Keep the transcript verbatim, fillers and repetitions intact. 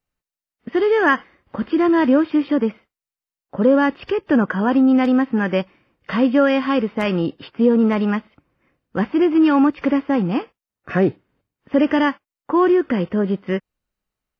それでは、こちらが領収書です。これはチケットの代わりになりますので、会場へ入る際に必要になります。忘れずにお持ちくださいね。はい。それから、交流会当日、